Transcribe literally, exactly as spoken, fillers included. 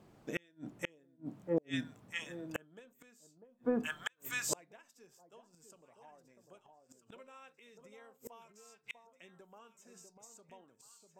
and and and and, and Memphis and Memphis. Like that's just those are just some of the hard names. But number nine is De'Aaron Fox and Domantas Sabonis.